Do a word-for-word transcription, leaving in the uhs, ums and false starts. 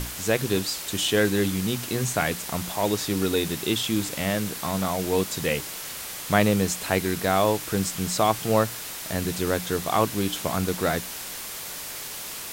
executives to share their unique insights on policy-related issues and on our world today. My name is Tiger Gao, Princeton sophomore, and the Director of Outreach for undergrad